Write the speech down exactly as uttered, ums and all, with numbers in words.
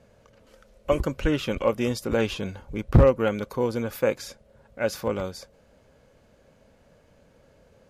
On completion of the installation, we program the cause and effects as follows.